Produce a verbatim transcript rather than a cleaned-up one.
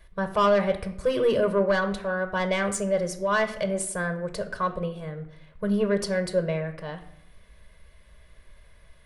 My father had completely overwhelmed her by announcing that his wife and his son were to accompany him when he returned to America.